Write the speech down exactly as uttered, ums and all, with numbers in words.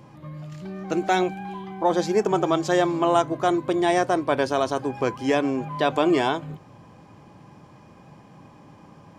Tentang proses ini teman-teman, saya melakukan penyayatan pada salah satu bagian cabangnya.